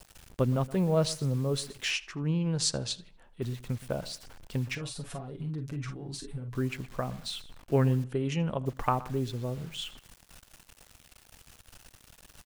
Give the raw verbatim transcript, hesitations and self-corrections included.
but nothing less than the most extreme necessity, it is confessed, can justify individuals in a breach of promise or an invasion of the properties of others.